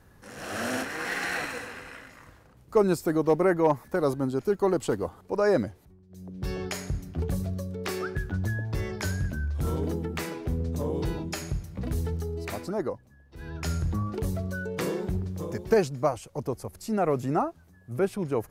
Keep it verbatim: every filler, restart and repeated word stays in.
Koniec tego dobrego, teraz będzie tylko lepszego. Podajemy. Smacznego. Ty też dbasz o to, co wcina rodzina? Weź udział w